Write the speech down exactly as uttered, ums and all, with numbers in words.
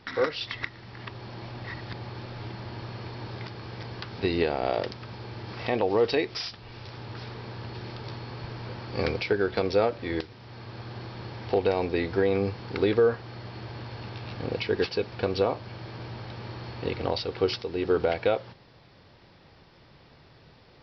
first. The uh, handle rotates and the trigger comes out. You pull down the green lever and the trigger tip comes out. And you can also push the lever back up